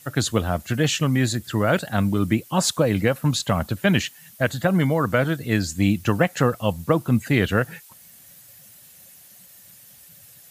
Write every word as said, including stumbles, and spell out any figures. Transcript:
Circus will have traditional music throughout and will be Oscailge from start to finish. Now, to tell me more about it is the director of Broken Theatre,